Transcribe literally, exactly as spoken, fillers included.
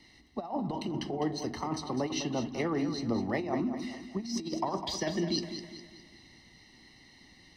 Well, looking towards the constellation of Aries, the Ram, we see A R P seventy.